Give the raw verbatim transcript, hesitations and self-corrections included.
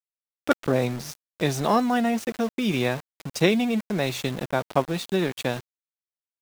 BookBrains is an online encyclopedia containing information about published literature.